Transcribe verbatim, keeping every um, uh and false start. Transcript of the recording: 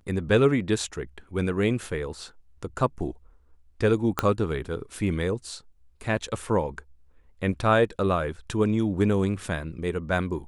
In the Bellary district, when the rain fails, the Kappu, Telugu cultivator females, catch a frog and tie it alive to a new winnowing fan made of bamboo.